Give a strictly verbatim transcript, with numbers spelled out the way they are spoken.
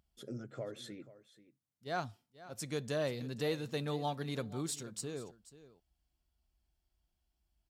in the car seat. Yeah, that's a good day. And the day that they no longer need a booster, too.